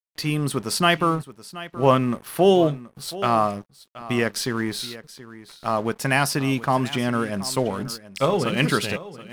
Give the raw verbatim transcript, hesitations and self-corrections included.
teams with the sniper, one full uh, B X series uh, with tenacity, comms jammer, and swords. Oh, so interesting.